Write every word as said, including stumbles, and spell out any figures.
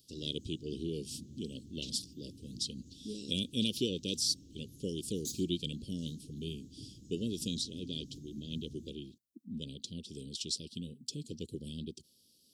a lot of people who have, you know, lost loved ones. And, yeah. and, I, and I feel like that's, you know, very therapeutic and empowering for me. But one of the things that I like to remind everybody when I talk to them is just like, you know, take a look around at the